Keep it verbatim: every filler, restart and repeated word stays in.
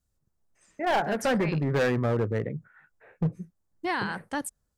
Yeah, that's I find great. It to be very motivating. Yeah, that's